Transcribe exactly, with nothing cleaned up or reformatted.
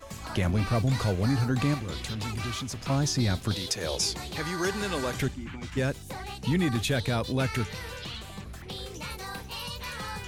Gambling problem? Call one eight hundred gambler. Terms and conditions apply. See app for details. Have you ridden an electric e-bike yet? You need to check out Electric